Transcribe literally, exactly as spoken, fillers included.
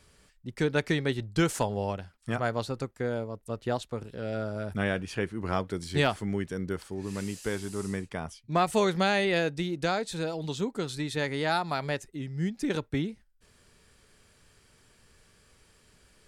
Die kun, daar kun je een beetje duf van worden. Ja. Volgens mij was dat ook uh, wat, wat Jasper... Uh... Nou ja, die schreef überhaupt dat hij zich ja. vermoeid en duf voelde, maar niet per se door de medicatie. Maar volgens mij, uh, die Duitse onderzoekers die zeggen ja, maar met immuuntherapie